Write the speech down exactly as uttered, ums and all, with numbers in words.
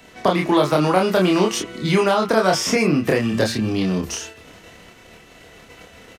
pel·lícules de noranta minuts i una altra de cent trenta-cinc minuts.